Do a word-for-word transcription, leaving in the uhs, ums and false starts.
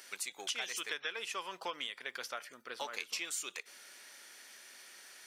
Cu cinci sute de lei și o vând cu o mie. Cred că ăsta ar fi un preț ok, mai rezonat. cinci sute.